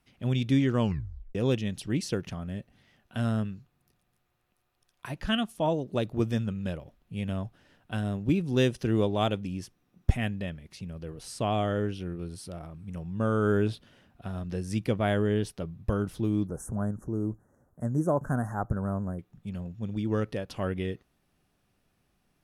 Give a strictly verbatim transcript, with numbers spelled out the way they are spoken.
And when you do your own diligence research on it, um, I kind of fall like within the middle, you know. Uh, we've lived through a lot of these pandemics. You know, there was SARS, there was, um, you know, MERS, um, the Zika virus, the bird flu, the swine flu. And these all kind of happen around like, you know, when we worked at Target.